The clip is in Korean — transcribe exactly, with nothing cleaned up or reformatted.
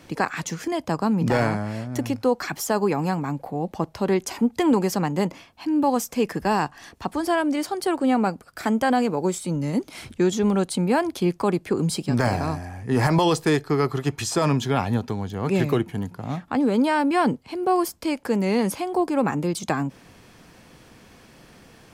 가 아주 흔했다고 합니다. 네. 특히 또 값싸고 영양 많고 버터를 잔뜩 녹여서 만든 햄버거 스테이크가 바쁜 사람들이 선체로 그냥 막 간단하게 먹을 수 있는 요즘으로 치면 길거리표 음식이었대요. 네. 이 햄버거 스테이크가 그렇게 비싼 음식은 아니었던 거죠. 네. 길거리표니까. 아니 왜냐하면 햄버거 스테이크는 생고기로 만들지도 않고